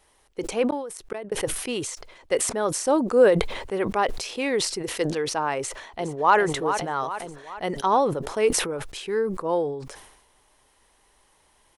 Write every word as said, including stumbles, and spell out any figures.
The table was spread with a feast that smelled so good that it brought tears to the fiddler's eyes and water and to water, his mouth, and, and all the plates were of pure gold.